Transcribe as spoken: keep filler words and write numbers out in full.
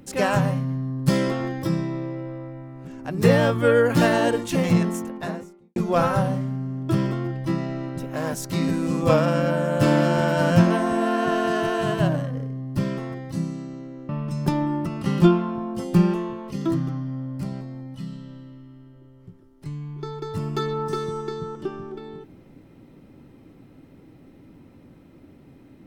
sky. I never had a chance to ask you why, to ask you why.